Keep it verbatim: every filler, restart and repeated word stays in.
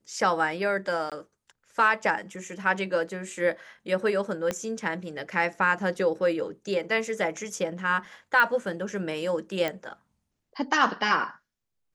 小玩意儿的发展，就是它这个就是也会有很多新产品的开发，它就会有电，但是在之前它大部分都是没有电的。它大不大？